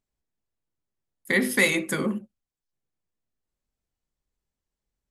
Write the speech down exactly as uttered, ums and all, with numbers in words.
Perfeito.